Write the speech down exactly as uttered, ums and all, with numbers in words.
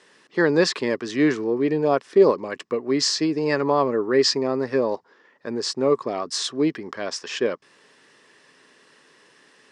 Here in this camp, as usual, we do not feel it much, but we see the anemometer racing on the hill and the snow clouds sweeping past the ship.